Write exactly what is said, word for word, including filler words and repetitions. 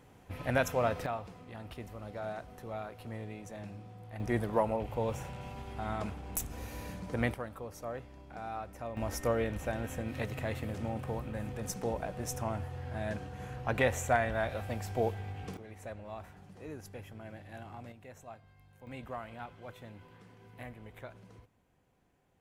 And that's what I tell young kids when I go out to our communities and, and do the role model course, um, the mentoring course, sorry. Uh, I tell them my story and say, listen, education is more important than, than sport at this time. And I guess saying that, I think sport really saved my life. It is a special moment, and I mean, I guess like for me growing up, watching Andrew McCutcheon